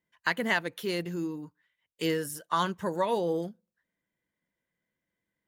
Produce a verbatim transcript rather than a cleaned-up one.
I can have a kid who is on parole